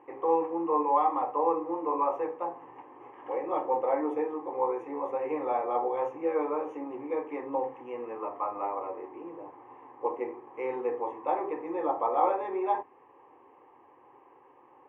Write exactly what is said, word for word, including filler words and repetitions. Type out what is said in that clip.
que todo el mundo lo ama, todo el mundo lo acepta. Bueno, al contrario, eso, como decimos ahí en la, la abogacía, ¿verdad?, significa que no tiene la palabra de vida. Porque el depositario que tiene la palabra de vida